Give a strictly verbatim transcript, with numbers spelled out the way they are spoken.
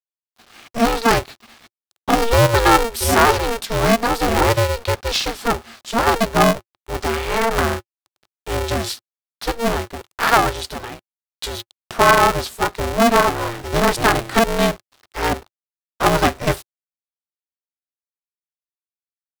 And I was like, oh yeah, but I'm signing to it. And I was like, where did he get this shit from? So I had to go with a hammer and just took me like an hour just to like, just pour all this fucking wood out. And then I started cutting it. And I was like, if